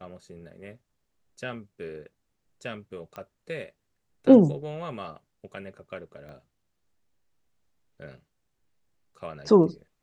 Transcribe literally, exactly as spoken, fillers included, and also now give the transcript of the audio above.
かもしれないね。ジャンプジャンプを買って単行本はまあお金かかるから、うん、買わないっていう。そう